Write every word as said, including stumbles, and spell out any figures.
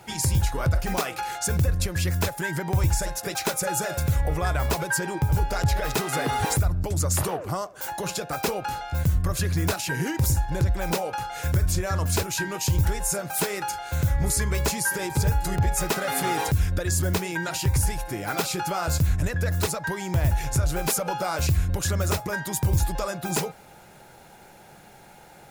Písíčko, já taky Mike, jsem terčem všech trefných webových sites tečka cé zet. Ovládám abecedu, otáčka až do Z. Start, pauza, stop, ha? Košťata top. Pro všechny naše hips neřeknem hop. Ve tři ráno přeruším noční klid, jsem fit. Musím být čistý, před tvůj byt se trefit. Tady jsme my, naše ksichty a naše tvář. Hned jak to zapojíme, zařvem sabotáž. Pošleme za plentu spoustu talentů zvuk.